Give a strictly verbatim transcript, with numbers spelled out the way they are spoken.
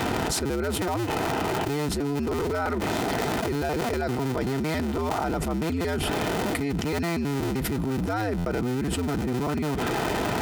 celebración. Y en segundo lugar, el, el acompañamiento a las familias que tienen dificultades para vivir su matrimonio